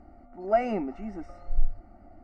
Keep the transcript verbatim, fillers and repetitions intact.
Lame, Jesus.